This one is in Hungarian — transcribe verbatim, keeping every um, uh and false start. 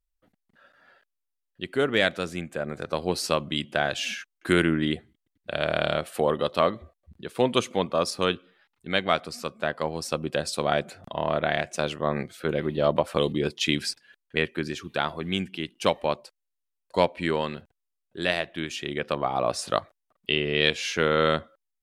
Ugye körbejárta az internetet a hosszabbítás körüli e, forgatag. Ugye fontos pont az, hogy megváltoztatták a hosszabbítás szabályt a rájátszásban, főleg ugye a Buffalo Bills Chiefs mérkőzés után, hogy mindkét csapat kapjon lehetőséget a válaszra. És